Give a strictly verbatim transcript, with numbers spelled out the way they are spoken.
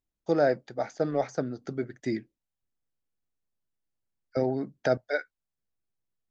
طلع بتبقى أحسن له أحسن من الطب بكتير. أو طب